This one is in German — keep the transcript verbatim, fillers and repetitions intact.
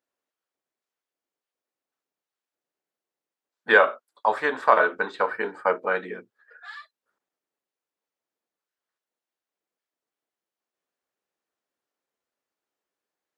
Ja, auf jeden Fall, bin ich auf jeden Fall bei dir.